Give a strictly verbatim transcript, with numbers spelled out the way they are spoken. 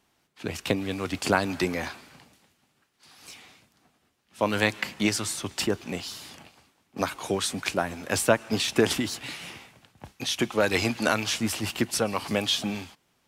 Vielleicht kennen wir nur die kleinen Dinge. Vorneweg, Jesus sortiert nicht nach Groß und Klein. Er sagt nicht, stell dich ein Stück weiter hinten an, schließlich gibt es ja noch Menschen,